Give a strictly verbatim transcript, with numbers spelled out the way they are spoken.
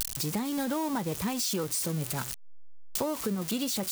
時代のローマで大使を務めた。多くのギリシャ